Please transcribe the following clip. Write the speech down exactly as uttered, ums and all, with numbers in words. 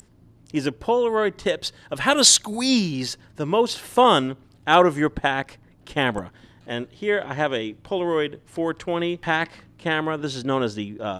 These are Polaroid tips of how to squeeze the most fun out of your pack camera. And here I have a Polaroid four twenty pack camera. This is known as the uh,